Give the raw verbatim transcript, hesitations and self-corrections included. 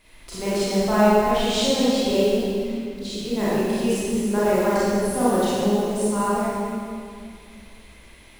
To mention the five precious shillings she gave him, but she could not refuse, because his mother wanted him so much more than his father.